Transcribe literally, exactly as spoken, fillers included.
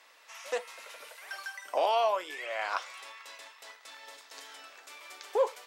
Oh, yeah. Woo.